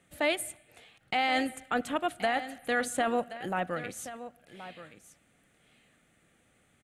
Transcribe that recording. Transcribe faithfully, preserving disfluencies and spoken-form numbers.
interface. And on top of that, there are several libraries.